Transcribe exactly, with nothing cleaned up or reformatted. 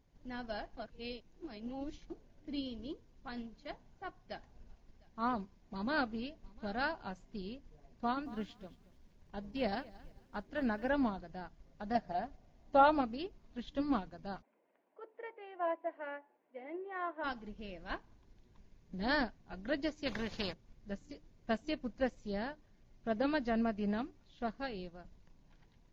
नव त्वके मनुष् त्रीणि पञ्च सप्त। आम्, मम अपि त्वरा अस्ति त्वां दृष्टुम्। अद्य अत्र नगरम् आगता, अतः त्वामपि दृष्टुम् आगता। कुत्र ते वासः? जनन्याः गृहे वा? न, अग्रजस्य गृहे। तस्य पुत्रस्य प्रथमजन्मदिनं श्वः एव।